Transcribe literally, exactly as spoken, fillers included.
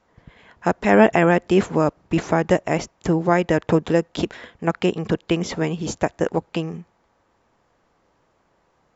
her parents and relatives were befuddled as to why the toddler kept knocking into things when he started walking